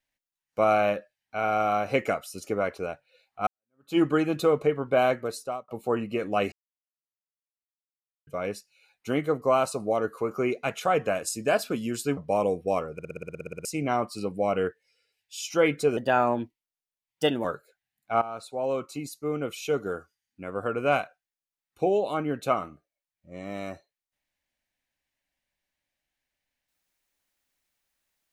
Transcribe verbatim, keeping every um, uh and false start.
but uh, hiccups. Let's get back to that. Uh, number two, breathe into a paper bag, but stop before you get light. Advice. Drink a glass of water quickly. I tried that. See, that's what usually a bottle of water. sixteen ounces of water straight to the dome. Didn't work. Uh, swallow a teaspoon of sugar. Never heard of that. Pull on your tongue. Eh.